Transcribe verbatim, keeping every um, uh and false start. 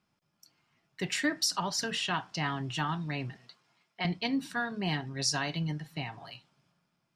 The troops also shot down John Raymond, an infirm man residing in the family.